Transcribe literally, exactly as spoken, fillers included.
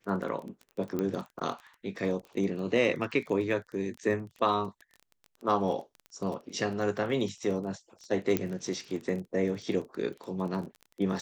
なんだろう、学部学科に通っているので、まあ結構医学全般、まあもう、その医者になるために必要な最低限の知識全体を広くこう学びました。